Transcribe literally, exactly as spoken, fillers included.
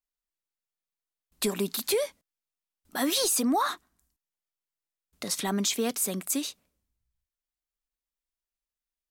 Dürlüdüdü? Bah oui, c'est moi. Das Flammenschwert senkt sich.